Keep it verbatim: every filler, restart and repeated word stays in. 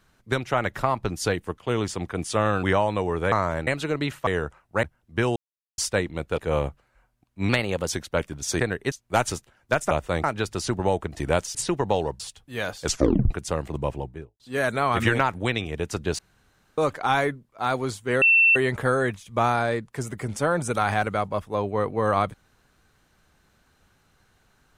them trying to compensate for clearly some concern we all know where they are. Rams are going to be fair. Bill's statement that uh, many of us expected to see. It's, that's, a, that's not, I think, not just a Super Bowl contest. That's Super Bowl or bust. Yes. As far as concern for the Buffalo Bills. Yeah, no, I If mean, you're not winning it, it's a just. Look, I I was very, very encouraged by, because the concerns that I had about Buffalo were, were obviously